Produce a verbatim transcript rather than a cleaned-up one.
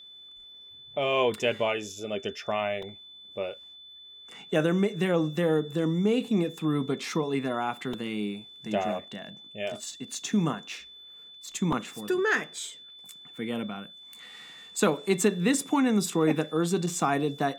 Oh, dead bodies isn't like they're trying, but yeah, they're they're they're they're making it through, but shortly thereafter they they Die. drop dead. Yeah, it's it's too much. It's too much for it's them. Too much. Forget about it. So it's at this point in the story that Urza decided that